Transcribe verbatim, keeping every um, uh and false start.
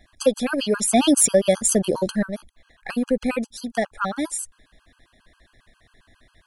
Take care of what you were saying, Celia, said the old hermit. Are you prepared to keep that promise?